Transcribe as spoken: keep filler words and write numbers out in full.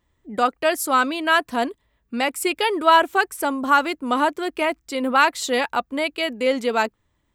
Doctor Swaminathan Mexican ड्वार्फक सम्भावित महत्वकेँ चिन्हबाक श्रेय अपनेकेँ देल जेबाक।